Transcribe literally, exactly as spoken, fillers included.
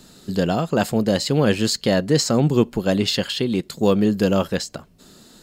dollars, la Fondation a jusqu'à décembre pour aller chercher les trois mille dollars restants.